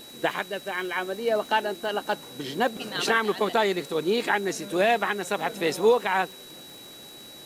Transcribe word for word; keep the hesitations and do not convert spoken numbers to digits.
تحدث عن العملية وقال انطلقت بجنب باش نعملوا بورتاي إلكترونيك، عندنا سيت ويب، عندنا صفحة فيسبوك.